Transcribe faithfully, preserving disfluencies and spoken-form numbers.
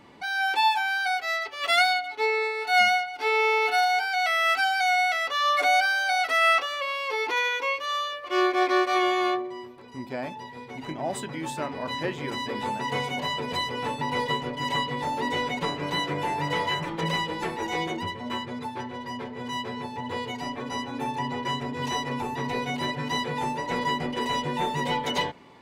Okay? You can also do some arpeggio things on that whistle.